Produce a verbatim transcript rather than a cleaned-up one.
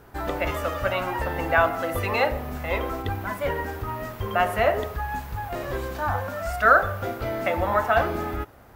Okay, so putting something down, placing it. Okay. Mazeru. Mazeru. Stir. Stir. Okay, one more time.